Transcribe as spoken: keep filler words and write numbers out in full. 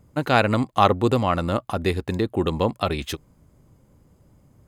മരണകാരണം അർബുദമാണെന്ന് അദ്ദേഹത്തിന്റെ കുടുംബം അറിയിച്ചു.